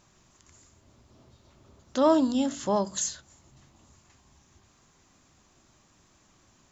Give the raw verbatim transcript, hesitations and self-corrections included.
тoni fox